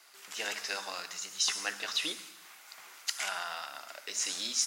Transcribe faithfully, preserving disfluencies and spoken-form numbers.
directeur des éditions Malpertuis, euh, essayiste,